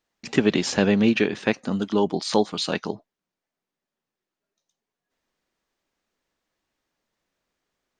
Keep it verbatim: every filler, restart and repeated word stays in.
activities have a major effect on the global sulfur cycle.